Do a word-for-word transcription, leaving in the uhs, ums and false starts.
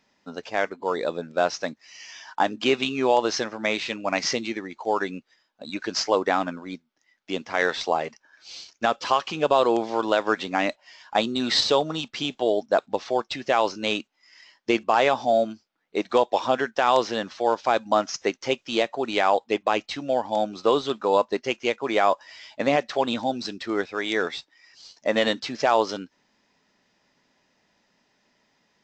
the category of investing. I'm giving you all this information. When I send you the recording, uh, you can slow down and read the entire slide. Now, talking about over leveraging, I, I knew so many people that before two thousand eight, they'd buy a home, it'd go up one hundred thousand dollars in four or five months, they'd take the equity out, they'd buy two more homes, those would go up, they'd take the equity out, and they had twenty homes in two or three years. And then in two thousand